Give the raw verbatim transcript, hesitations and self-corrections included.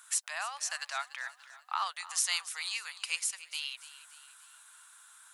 Spell, said the doctor. I'll do the same for you in case of need.